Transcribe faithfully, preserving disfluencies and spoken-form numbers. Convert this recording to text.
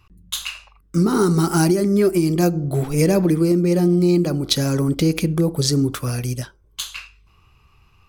Maama alya nnyo endaggu era buli lwe mbeera ngenda mu kyalo nteekeddwa okuzimutwalira.